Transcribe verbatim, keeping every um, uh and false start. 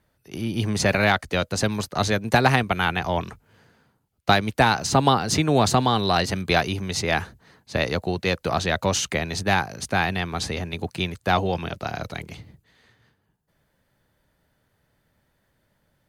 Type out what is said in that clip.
ihmisen reaktioita, semmoiset asiat, mitä lähempänä ne on. Tai mitä sama, sinua samanlaisempia ihmisiä se joku tietty asia koskee, niin sitä, sitä enemmän siihen niin kuin kiinnittää huomiota jotenkin.